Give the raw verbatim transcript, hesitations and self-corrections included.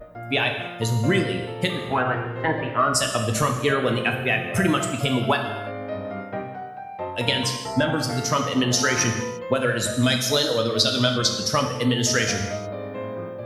F B I has really hit the toilet at the onset of the Trump era, when the F B I pretty much became a weapon against members of the Trump administration, whether it is Mike Flynn or whether it was other members of the Trump administration.